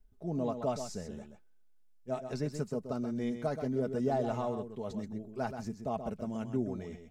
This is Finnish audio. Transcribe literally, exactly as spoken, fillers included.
kunnolla kasseille. Ja, ja sitten sä tota, niin, kaiken yötä jäillä hauduttuas niin lähtisit taapertamaan duunia.